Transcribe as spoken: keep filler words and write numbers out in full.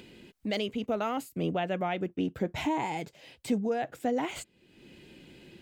Many people asked me whether I would be prepared to work for less.